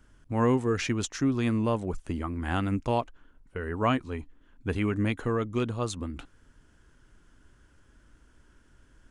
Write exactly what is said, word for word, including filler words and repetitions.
Moreover, she was truly in love with the young man and thought, very rightly, that he would make her a good husband.